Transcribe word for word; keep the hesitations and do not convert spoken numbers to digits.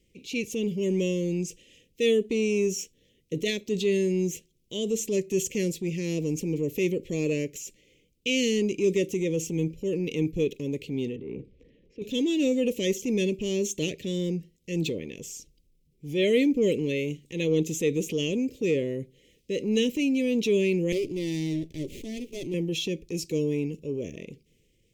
cheats on hormones, therapies, adaptogens, all the select discounts we have on some of our favorite products, and you'll get to give us some important input on the community. So come on over to feisty menopause dot com and join us. Very importantly, and I want to say this loud and clear, that nothing you're enjoying right now outside of that membership is going away.